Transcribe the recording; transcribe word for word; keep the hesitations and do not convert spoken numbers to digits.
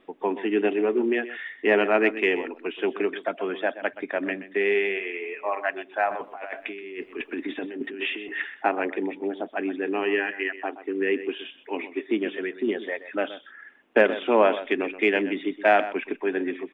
o Concello de Ribadumia, e a verdade é que, bueno, pois eu creo que está todo xa prácticamente organizado para que, pois precisamente hoxe arranquemos con esa París de Noia e a partir de aí, pois os veciños e veciñas e aquelas persoas que nos queiran visitar, pois que poden disfrutar